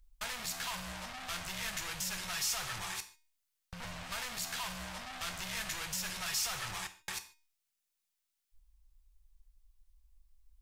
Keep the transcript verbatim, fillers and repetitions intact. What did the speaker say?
My name is Copper. I'm the android sent by Cyberlife. My name is Copper. I'm the android sent by Cyberlife.